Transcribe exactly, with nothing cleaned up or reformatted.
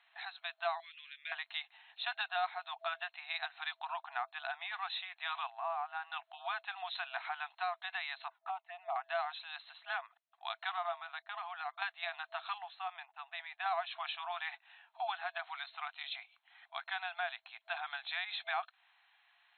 حزب التعاون المالكي، شدد أحد قادته الفريق الركن عبد الأمير رشيد يار الله على أن القوات المسلحة لم تعقد أي صفقات مع داعش للاستسلام، وكرر ما ذكره العبادي أن التخلص من تنظيم داعش وشروره هو الهدف الاستراتيجي. وكان المالكي اتهم الجيش بعقد